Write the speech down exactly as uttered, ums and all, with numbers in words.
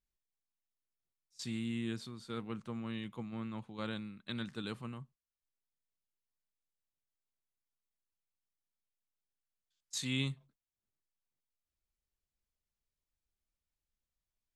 Sí, eso se ha vuelto muy común no jugar en, en el teléfono. Sí,